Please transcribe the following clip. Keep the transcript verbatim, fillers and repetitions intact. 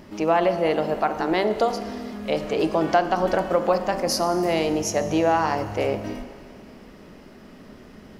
Festivales de los departamentos este, y con tantas otras propuestas que son de iniciativas este,